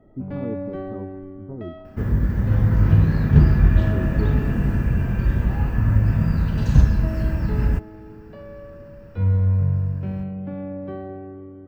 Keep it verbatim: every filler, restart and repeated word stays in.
She carried herself very